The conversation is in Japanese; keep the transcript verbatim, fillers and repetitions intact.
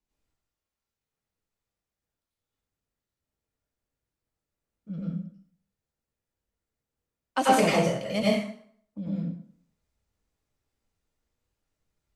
うん。汗かいちゃったりね。うん。